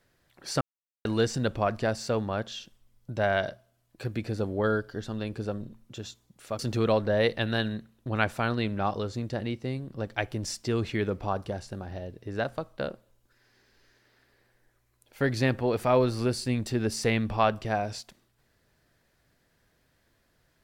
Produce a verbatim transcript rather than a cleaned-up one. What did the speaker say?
some I listen to podcasts so much that could be because of work or something, because I'm just fucking to it all day. And then when I finally am not listening to anything, like I can still hear the podcast in my head. Is that fucked up? For example, if I was listening to the same podcast